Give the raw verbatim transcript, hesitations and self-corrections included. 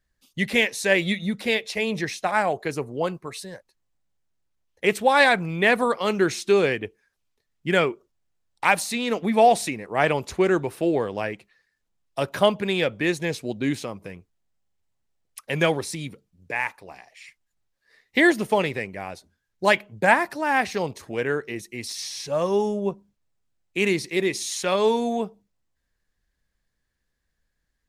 You can't say you, you can't change your style because of one percent. It's why I've never understood, you know, I've seen, we've all seen it, right, on Twitter before. Like a company, a business will do something and they'll receive backlash. Here's the funny thing, guys. Like backlash on Twitter is, is so, it is, it is so